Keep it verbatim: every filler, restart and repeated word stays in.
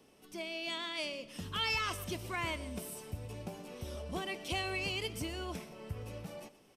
I, I ask your friends what are carried to do.